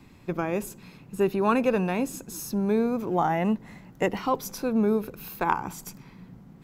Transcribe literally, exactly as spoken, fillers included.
advice is that if you want to get a nice smooth line, it helps to move fast.